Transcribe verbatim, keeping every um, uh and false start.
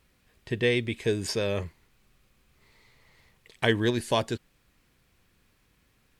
today because uh, I really thought this